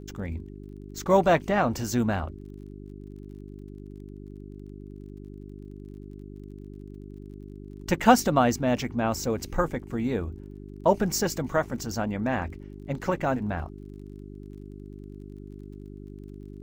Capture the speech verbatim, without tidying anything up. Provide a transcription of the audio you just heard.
screen. Scroll back down to zoom out. To customize Magic Mouse so it's perfect for you, open System Preferences on your Mac and click on Mount.